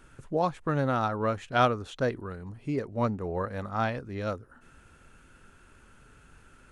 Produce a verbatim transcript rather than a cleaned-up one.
Washburn and I rushed out of the stateroom, he at one door and I at the other.